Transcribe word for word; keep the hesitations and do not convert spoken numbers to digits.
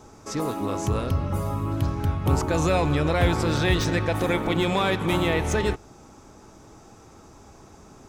Села глаза. Он сказал: мне нравятся женщины, которые понимают меня и ценят